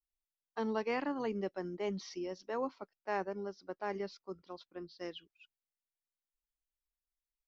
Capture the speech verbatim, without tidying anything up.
En la Guerra de la Independència es veu afectada en les batalles contra els francesos.